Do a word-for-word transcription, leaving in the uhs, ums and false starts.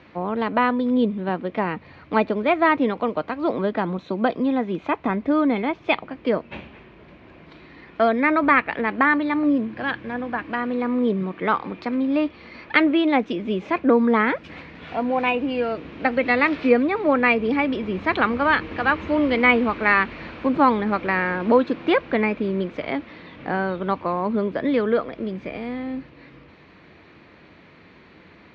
Đó là ba mươi nghìn. Và với cả ngoài chống rét ra thì nó còn có tác dụng với cả một số bệnh như là gì sắt thán thư này, loét sẹo các kiểu. Ở nano bạc là ba mươi lăm nghìn các bạn. Nano bạc ba mươi lăm nghìn một lọ một trăm mi li lít. Anvin là trị dỉ sắt đốm lá. Ở mùa này thì đặc biệt là lan kiếm nhá, mùa này thì hay bị dỉ sắt lắm các bạn. Các bác phun cái này hoặc là phun phòng này hoặc là bôi trực tiếp cái này thì mình sẽ uh, nó có hướng dẫn liều lượng đấy, mình sẽ